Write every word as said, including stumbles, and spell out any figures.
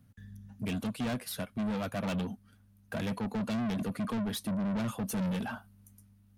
Geltokiak sarbide bakarra du, kale kokotan geltokiko bestibulura jotzen dela.